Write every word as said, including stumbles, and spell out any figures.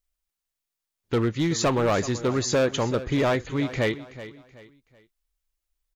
The review summarizes the research on the P I three K.